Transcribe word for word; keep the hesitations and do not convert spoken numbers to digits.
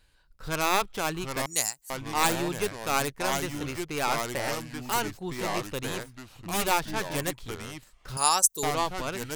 खराब चाल्ली कन्नै आयोजित कार्यक्रम दे सरिस्ते आस्तै हर कुसै दी तरीफ निराशाजनक ही, खास तौरा पर